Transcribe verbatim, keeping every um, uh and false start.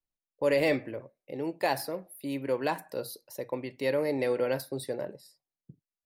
Por ejemplo, en un caso, fibroblastos se convirtieron en neuronas funcionales.